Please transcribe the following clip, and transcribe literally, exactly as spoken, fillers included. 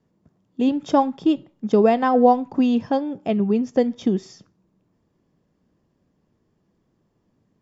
Lim Chong Keat Joanna Wong Quee Heng and Winston Choos